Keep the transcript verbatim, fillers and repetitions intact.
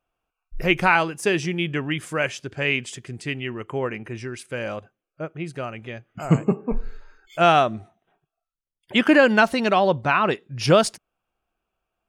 Hey, Kyle, it says you need to refresh the page to continue recording because yours failed. Oh, he's gone again. All right. um, you could know nothing at all about it. Just